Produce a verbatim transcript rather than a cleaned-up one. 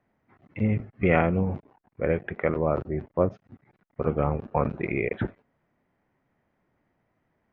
A piano practical was the first program on the air.